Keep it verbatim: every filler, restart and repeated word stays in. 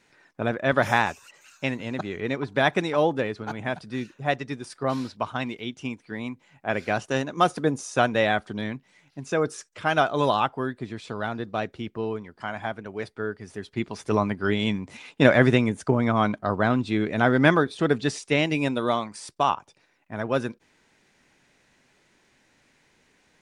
that I've ever had in an interview. And it was back in the old days when we had to do had to do the scrums behind the eighteenth green at Augusta. And it must have been Sunday afternoon. And so it's kind of a little awkward because you're surrounded by people and you're kind of having to whisper because there's people still on the green, and, you know, everything that's going on around you. And I remember sort of just standing in the wrong spot, and I wasn't